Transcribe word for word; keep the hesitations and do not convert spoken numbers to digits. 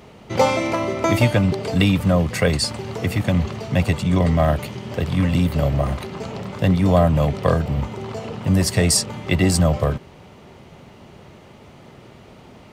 If you can leave no trace, if you can make it your mark, that you leave no mark, then you are no burden. In this case, it is no burden.